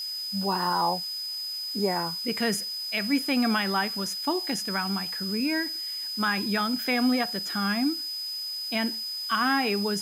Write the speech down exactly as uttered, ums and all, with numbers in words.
Wow. Yeah. because everything in my life was focused around my career, my young family at the time, and I was